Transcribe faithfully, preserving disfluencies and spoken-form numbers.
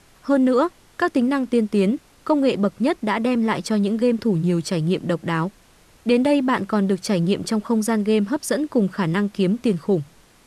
Hơn nữa, các tính năng tiên tiến, công nghệ bậc nhất đã đem lại cho những game thủ nhiều trải nghiệm độc đáo. Đến đây bạn còn được trải nghiệm trong không gian game hấp dẫn cùng khả năng kiếm tiền khủng.